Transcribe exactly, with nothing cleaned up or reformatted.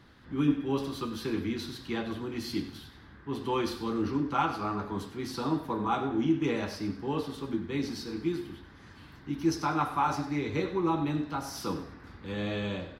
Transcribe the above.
e o Imposto sobre Serviços, que é dos municípios. Os dois foram juntados lá na Constituição, formaram o I B S, Imposto sobre Bens e Serviços, e que está na fase de regulamentação. É,